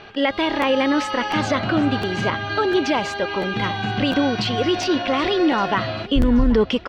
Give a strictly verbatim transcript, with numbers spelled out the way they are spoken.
La terra è la nostra casa condivisa. Ogni gesto conta. Riduci, ricicla, rinnova. In un mondo che